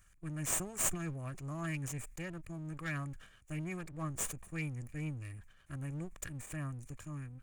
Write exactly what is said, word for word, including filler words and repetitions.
When they saw Snow White lying as if dead upon the ground, they knew at once the Queen had been there, and they looked and found the comb.